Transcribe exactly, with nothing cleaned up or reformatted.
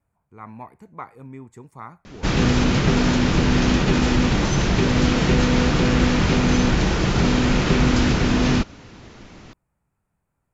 làm mọi thất bại âm mưu chống phá của